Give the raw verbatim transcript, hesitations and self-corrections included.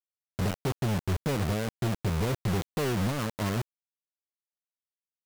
About fifteen percent of all fruits and vegetables sold now are